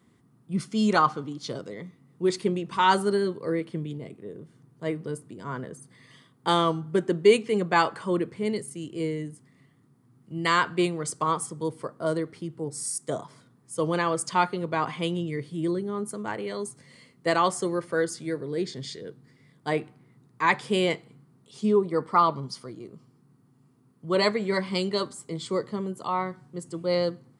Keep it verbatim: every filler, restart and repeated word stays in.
you feed off of each other, which can be positive or it can be negative. Like, let's be honest. Um, but the big thing about codependency is not being responsible for other people's stuff. So when I was talking about hanging your healing on somebody else, that also refers to your relationship. Like, I can't heal your problems for you. Whatever your hangups and shortcomings are, Mister Webb,